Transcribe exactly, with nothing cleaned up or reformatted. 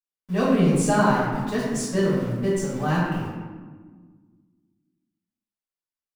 Nobody inside, but just the spittle of bits of laughter.